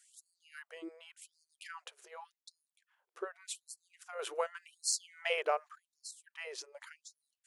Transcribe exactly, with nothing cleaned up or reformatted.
I being needful on account of the old Duke, Prudence was one of those women who seem made on purpose for days in the country,